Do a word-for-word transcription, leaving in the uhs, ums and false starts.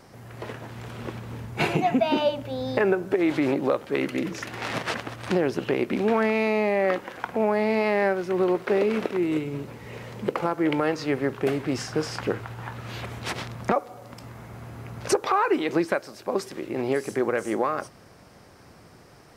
And the baby. And the baby. You love babies. There's a baby. Wah, wah, there's a little baby. It probably reminds you of your baby sister. Oh, it's a potty. At least that's what it's supposed to be. In here it could be whatever you want.